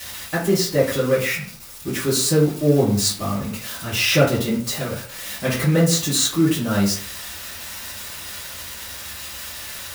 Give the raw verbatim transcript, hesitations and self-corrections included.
At this declaration, which was so awe-inspiring, I shuddered in terror and commenced to scrutinize